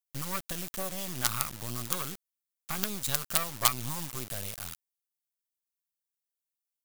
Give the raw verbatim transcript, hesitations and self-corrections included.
ᱱᱚᱣᱟ ᱛᱟᱹᱞᱤᱠᱟ ᱨᱮ ᱱᱟᱦᱟᱜ ᱵᱚᱱᱚᱫᱚᱞ ᱟᱱᱟᱝ ᱡᱷᱟᱞᱠᱟᱣ ᱵᱟᱝ ᱦᱚᱸ ᱦᱩᱭ ᱫᱟᱲᱮᱭᱟᱜᱼᱟ।